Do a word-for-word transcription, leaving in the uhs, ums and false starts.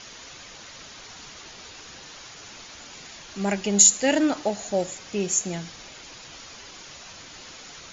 Моргенштерн Ohov песня.